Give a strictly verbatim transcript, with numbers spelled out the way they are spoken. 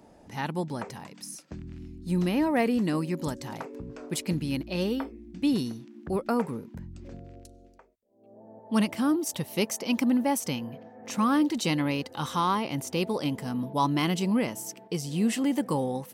Compatible blood types. You may already know your blood type, which can be an A, B, or O group. When it comes to fixed income investing, trying to generate a high and stable income while managing risk is usually the goal